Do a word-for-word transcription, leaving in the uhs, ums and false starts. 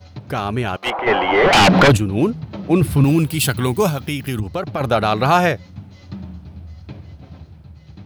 कामयाबी के लिए आपका जुनून उन फनून की शक्लों को हकीकी रूप पर पर्दा डाल रहा है।